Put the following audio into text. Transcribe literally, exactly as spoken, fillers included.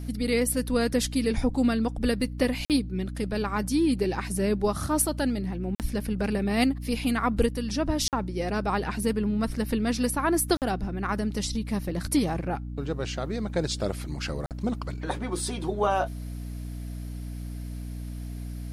برئاسة وتشكيل الحكومة المقبلة بالترحيب من قبل عديد الأحزاب وخاصة منها الممثلة في البرلمان، في حين عبرت الجبهة الشعبية رابع الأحزاب الممثلة في المجلس عن استغرابها من عدم تشريكها في الاختيار. الجبهة الشعبية ما كانتش تعرف في المشاورات من قبل. الحبيب السيد هو